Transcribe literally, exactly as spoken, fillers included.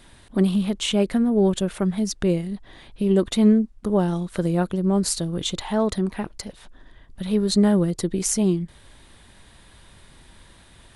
When he had shaken the water from his beard, he looked in the well for the ugly monster which had held him captive, but he was nowhere to be seen.